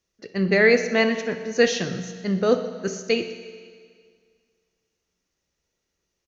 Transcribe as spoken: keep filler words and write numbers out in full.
in various management positions in both the state